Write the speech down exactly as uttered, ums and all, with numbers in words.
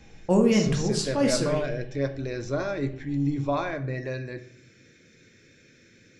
Oriental Ça, c'était vraiment spicery. euh, très plaisant. Et puis l'hiver, ben, le, le